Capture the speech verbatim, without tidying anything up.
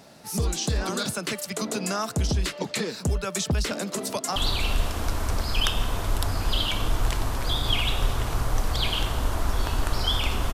Null Stern. Du rappst einen Text wie gute Nachgeschichten. Okay. Oder wie Sprecher in kurz vor acht.